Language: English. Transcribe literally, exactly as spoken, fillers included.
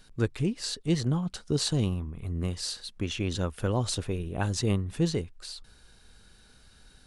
The case is not the same in this species of philosophy as in physics.